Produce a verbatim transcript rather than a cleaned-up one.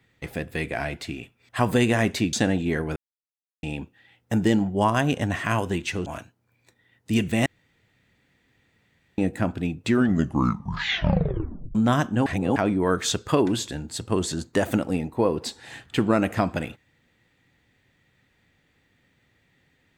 at Vega I T, how Vega I T spent a year with a team, and then why and how they chose one. The advantage of a company during the Great Reset. Not knowing how you are supposed, and supposed is definitely in quotes, to run a company.